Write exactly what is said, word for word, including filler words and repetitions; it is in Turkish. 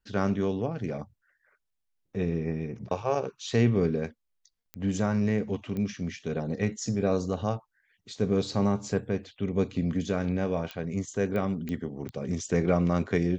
Trendyol var ya, e, daha şey böyle düzenli oturmuş müşteri. Hani Etsy biraz daha işte böyle sanat sepet, dur bakayım güzel ne var. Hani Instagram gibi burada. Instagram'dan kayır,